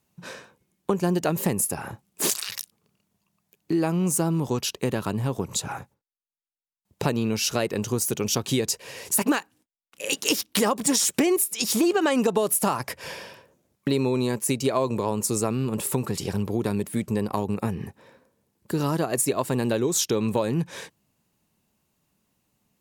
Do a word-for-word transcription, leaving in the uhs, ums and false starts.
und landet am Fenster. Langsam rutscht er daran herunter. Panino schreit entrüstet und schockiert. »Sag mal, ich, ich glaube, du spinnst. Ich liebe meinen Geburtstag!« Lemonia zieht die Augenbrauen zusammen und funkelt ihren Bruder mit wütenden Augen an. Gerade als sie aufeinander losstürmen wollen,